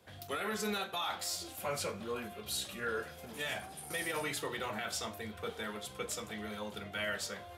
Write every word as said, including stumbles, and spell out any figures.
Whatever's in that box. Find something really obscure. Yeah, maybe on weeks where we don't have something to put there, we'll just put something really old and embarrassing.